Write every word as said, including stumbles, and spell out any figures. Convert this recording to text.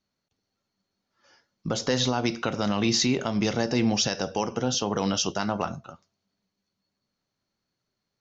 Vesteix l'hàbit cardenalici amb birreta i musseta porpra sobre una sotana blanca.